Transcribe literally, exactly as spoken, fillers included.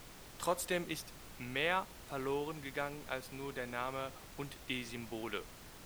Trotzdem ist mehr verloren gegangen als nur der Name und die Symbole.